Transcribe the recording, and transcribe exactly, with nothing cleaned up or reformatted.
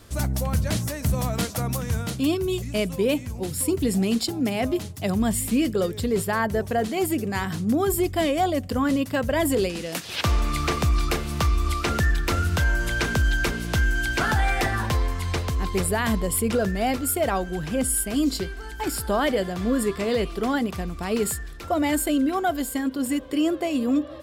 Sacode às seis horas da manhã. M E B, ou simplesmente M E B, é uma sigla utilizada para designar música eletrônica brasileira. Apesar da sigla M E B ser algo recente, a história da música eletrônica no país começa em mil novecentos e trinta e um,